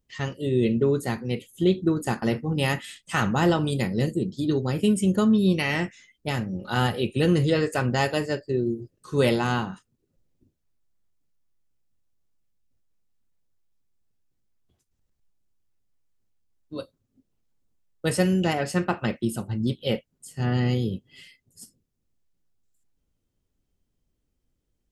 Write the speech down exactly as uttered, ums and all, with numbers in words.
ทางอื่นดูจาก Netflix ดูจากอะไรพวกเนี้ยถามว่าเรามีหนังเรื่องอื่นที่ดูไหมจริงๆก็มีนะอย่างอ่าอีกเรื่องหนึ่งที่เราจะจำได้ก็จะคือคูเอล่าเวอร์ชันไลฟ์แอคชั่นปรับใหม่ปีสองพันยี่สิบเอ็ดใช่